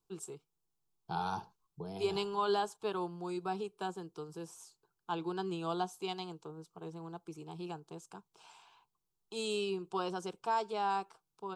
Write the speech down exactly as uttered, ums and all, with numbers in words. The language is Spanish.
dulce. Ah, buena. Tienen olas, pero muy bajitas, entonces algunas ni olas tienen, entonces parecen una piscina gigantesca. Y puedes hacer kayak,